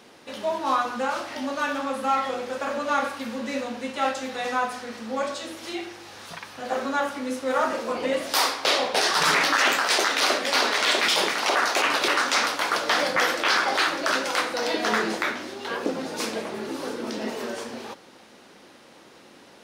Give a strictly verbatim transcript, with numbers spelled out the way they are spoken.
Команда комунального закладу Татарбунарський будинок дитячої та юнацької творчості Татарбунарської міської ради Одеської області.